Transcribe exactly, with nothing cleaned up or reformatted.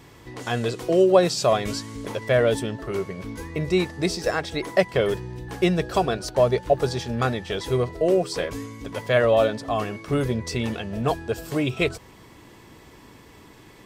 And there's always signs that the Pharaohs are improving. Indeed, this is actually echoed in the comments by the opposition managers, who have all said that the Faroe Islands are an improving team and not the free hit